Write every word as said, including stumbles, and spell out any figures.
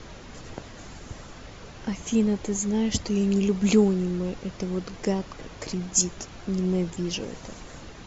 афина ты знаешь что я не люблю аниме это вот гадко кредит ненавижу это